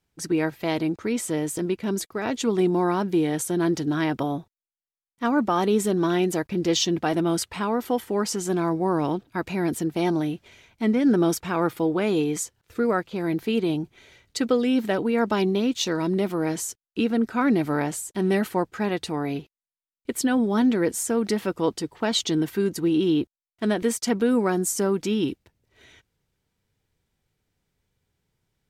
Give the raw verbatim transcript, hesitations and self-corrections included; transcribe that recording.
we are fed increases and becomes gradually more obvious and undeniable. Our bodies and minds are conditioned by the most powerful forces in our world, our parents and family, and in the most powerful ways, through our care and feeding, to believe that we are by nature omnivorous, even carnivorous, and therefore predatory. It's no wonder it's so difficult to question the foods we eat, and that this taboo runs so deep.